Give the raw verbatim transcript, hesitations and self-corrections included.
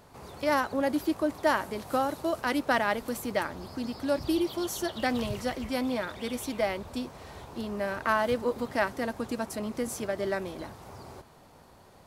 e ha una difficoltà del corpo a riparare questi danni, quindi clorpirifos danneggia il D N A dei residenti in aree vocate alla coltivazione intensiva della mela.